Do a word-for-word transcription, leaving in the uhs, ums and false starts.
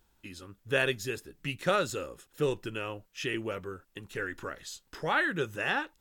Eason, that existed because of Philip Deneau, Shea Weber, and Carey Price. Prior to that,